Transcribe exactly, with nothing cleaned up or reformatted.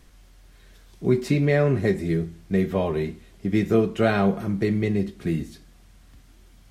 Wyt ti mewn heddiw neu fory i fi ddod draw am bum munud, plis?